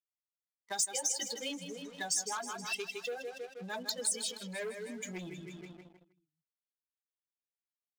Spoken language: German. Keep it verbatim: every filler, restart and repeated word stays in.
Das erste Drehbuch, das Jan ihm schickte, nannte sich American Dream.